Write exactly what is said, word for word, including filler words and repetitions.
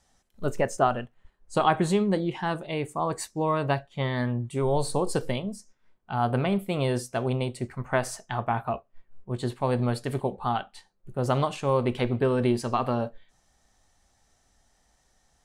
let's get started. So I presume that you have a file explorer that can do all sorts of things. Uh, the main thing is that we need to compress our backup, which is probably the most difficult part, because I'm not sure the capabilities of other